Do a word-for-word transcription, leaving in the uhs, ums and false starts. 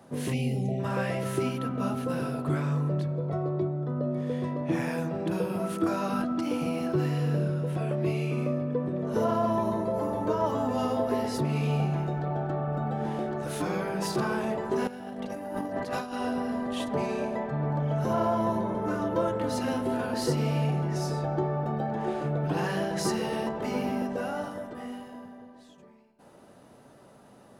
Feel my feet above the ground. Hand of God, deliver me. Oh, woe, woe is me. The first time that you touched me. Oh, will wonders ever cease? Blessed be the mystery.